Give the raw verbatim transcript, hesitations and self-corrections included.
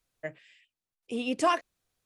he talked